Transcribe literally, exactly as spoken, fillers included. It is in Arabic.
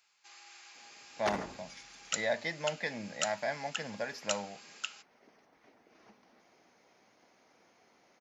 فاهمك فاهم. هي اكيد ممكن يعني فاهم، ممكن المدرس لو